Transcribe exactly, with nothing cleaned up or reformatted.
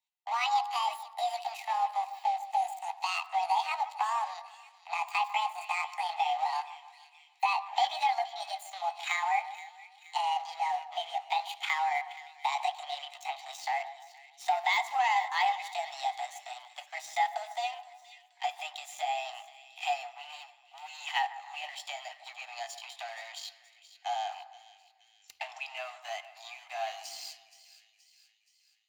Lion has easy control of the first base to the bat, where they have a problem. Now, Ty France is not playing very well. That maybe they're looking to get some more power, and, you know, maybe a bench power bat that can maybe potentially start. So that's where I, I understand the F S thing. The Graceffo thing, I think, is saying, hey, we need, we have, we understand that you're giving us two starters, um, and we know that you guys